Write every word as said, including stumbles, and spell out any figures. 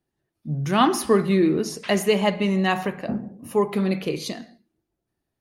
Drums were used, as they had been in Africa, for communication.